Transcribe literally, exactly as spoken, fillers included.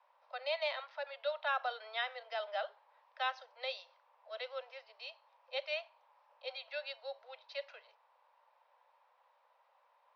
ko nene am fami dow tabal ñamirgal ngal kasuji nayi o regondirdi ɗi ete edi jogi gobbuji cettuɗi